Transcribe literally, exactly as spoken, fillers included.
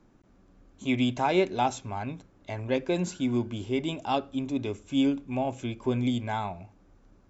he retired last month and reckons he will be heading out into the field more frequently now